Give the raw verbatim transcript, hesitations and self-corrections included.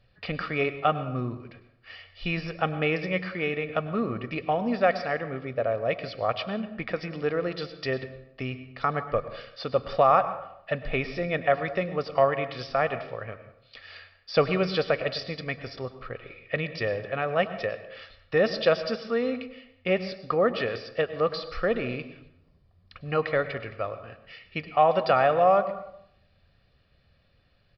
can create a mood. He's amazing at creating a mood. The only Zack Snyder movie that I like is Watchmen, because he literally just did the comic book. So the plot and pacing and everything was already decided for him. So he was just like, I just need to make this look pretty. And he did, and I liked it. This Justice League, it's gorgeous. It looks pretty. No character development. He, all the dialogue,